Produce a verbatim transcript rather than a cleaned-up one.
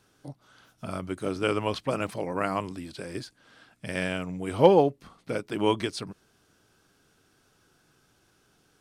uh, because they're the most plentiful around these days. And we hope that they will get some